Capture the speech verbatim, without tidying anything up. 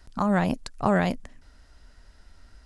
All right, all right.